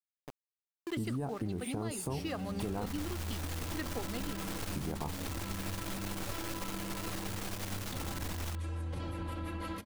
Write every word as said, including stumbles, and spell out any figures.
До сих пор не понимаю, чем он не поднял руки в Верховной Лиге.